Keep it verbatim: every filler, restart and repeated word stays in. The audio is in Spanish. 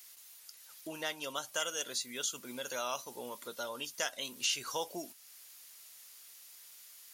Un año más tarde recibió su primer trabajo como protagonista en Shikoku.